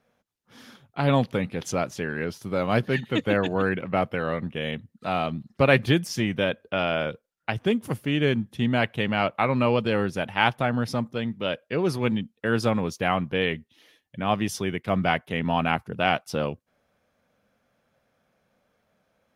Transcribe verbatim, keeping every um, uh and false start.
I don't think it's that serious to them. I think that they're worried about their own game. Um, but I did see that uh, I think Fifita and T-Mac came out. I don't know whether it was at halftime or something, but it was when Arizona was down big. And obviously the comeback came on after that. So